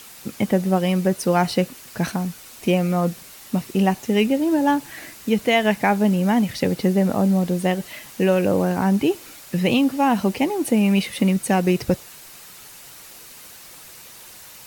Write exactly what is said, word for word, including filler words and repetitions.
את הדברים בצורה שככה תהיה מאוד מפעילת טריגרים, אלא יותר רכה ונעימה. אני חושבת שזה מאוד מאוד עוזר לא לעורר אנטי. ואם כבר אנחנו כן נמצאים עם מישהו שנמצא בהתפתחות,